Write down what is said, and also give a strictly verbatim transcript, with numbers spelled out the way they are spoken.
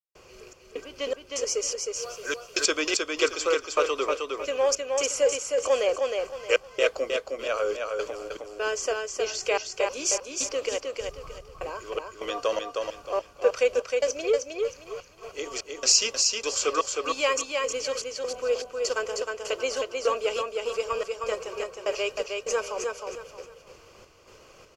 Le but de notre société, le se baigner, se baigner, quelle que soit la température de l'eau. C'est ce qu'on aime, qu'on aime. Et à combien, à combien, bah ça, ça jusqu'à jusqu'à dix degrés, degrés. Voilà. Combien de temps, combien de temps, à peu près, à peu près quinze minutes. Et un site, site d'ours blanc, ours blanc. Il y a, il y a des ours, des ours. Vous pouvez, vous pouvez sur internet, faites les ours, les zombies, zombies arrivent en internet avec avec des informations.